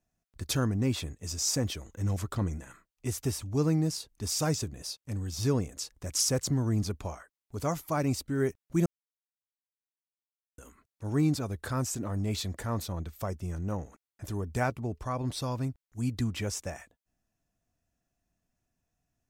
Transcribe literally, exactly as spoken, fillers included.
Determination is essential in overcoming them. It's this willingness, decisiveness, and resilience that sets Marines apart. With our fighting spirit, we don't them. Marines are the constant our nation counts on to fight the unknown. And through adaptable problem solving, we do just that.